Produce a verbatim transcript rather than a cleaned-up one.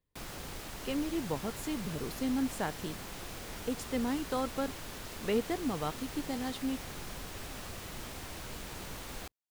کہ میرے بہت سے بھروسے مند ساتھی اجتماعی طور پر بہتر مواقع کی تلاش میں